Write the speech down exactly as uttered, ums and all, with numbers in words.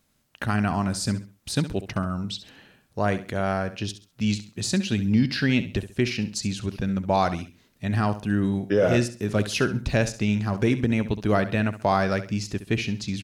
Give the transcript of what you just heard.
kind of on a sim- simple terms, like uh, just these essentially nutrient deficiencies within the body, and how through yeah. his like certain testing, how they've been able to identify like these deficiencies